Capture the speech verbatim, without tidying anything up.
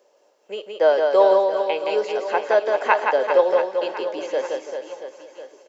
Knead the dough and use a cutter to cut the dough into pieces.